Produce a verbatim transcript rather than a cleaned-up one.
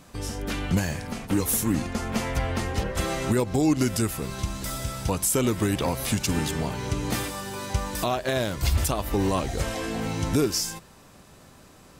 Man, we are free. We are boldly different, but celebrate our future is one. I am Tafel Lager. This